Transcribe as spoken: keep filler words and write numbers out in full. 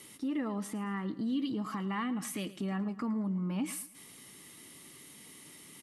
quiero, o sea, ir y ojalá, no sé, quedarme como un mes